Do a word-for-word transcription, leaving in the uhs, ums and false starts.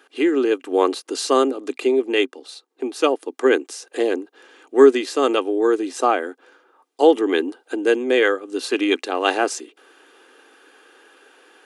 Here lived once the son of the king of Naples, himself a prince, and, worthy son of a worthy sire, alderman and then mayor of the city of Tallahassee.